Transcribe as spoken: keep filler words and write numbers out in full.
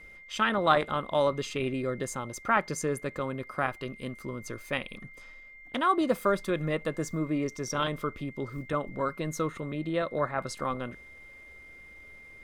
shine a light on all of the shady or dishonest practices that go into crafting influencer fame. And I'll be the first to admit that this movie is designed for people who don't work in social media or have a strong understanding